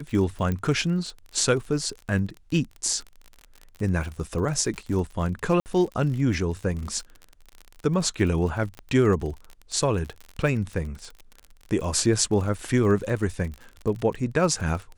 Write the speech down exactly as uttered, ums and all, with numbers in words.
you'll find cushions, sofas and eats. In that of the thoracic, you'll find colourful, unusual things. The muscular will have durable, solid, plain things. The osseous will have fewer of everything, but what he does have